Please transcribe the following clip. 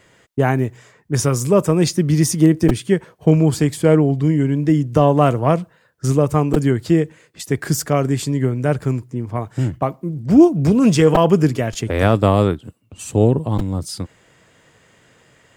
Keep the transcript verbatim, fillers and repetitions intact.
Yani mesela Zlatan'a işte birisi gelip demiş ki homoseksüel olduğu yönünde iddialar var. Zlatan da diyor ki işte kız kardeşini gönder kanıtlayayım falan. Hı. Bak bu bunun cevabıdır gerçekten. Veya daha da sor anlatsın.